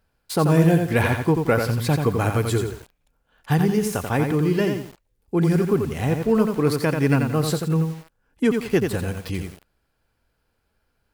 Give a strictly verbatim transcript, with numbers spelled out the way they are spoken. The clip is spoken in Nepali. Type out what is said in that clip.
समय र ग्राहकको प्रशंसाको बावजुद हामीले सफाई टोलीलाई उनीहरूको न्यायपूर्ण पुरस्कार दिन नसक्नु यो खेदजनक थियो।